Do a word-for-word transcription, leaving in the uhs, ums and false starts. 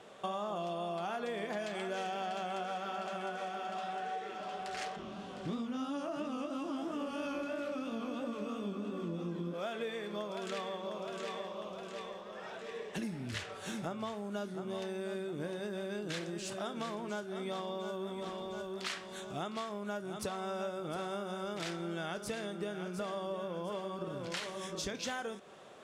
আলে امون از مش امون از یار امان از طلعت دلدار شکر